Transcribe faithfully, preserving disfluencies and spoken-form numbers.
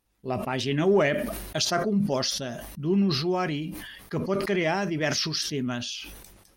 La pàgina web està composta d'un usuari que pot crear diversos temes.